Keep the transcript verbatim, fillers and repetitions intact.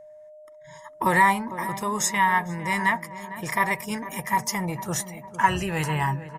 Orain, autobusean denak elkarrekin ekartzen dituzte, aldi berean.